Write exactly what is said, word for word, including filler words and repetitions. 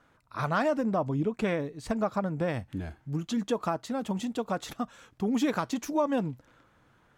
안 와야 된다 뭐 이렇게 생각하는데 네. 물질적 가치나 정신적 가치나 동시에 같이 추구하면